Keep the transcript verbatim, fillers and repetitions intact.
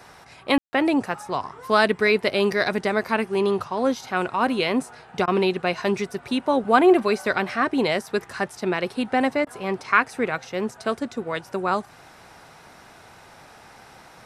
And spending cuts law. Flood braved the anger of a Democratic-leaning college town audience, dominated by hundreds of people wanting to voice their unhappiness with cuts to Medicaid benefits and tax reductions tilted towards the wealthy.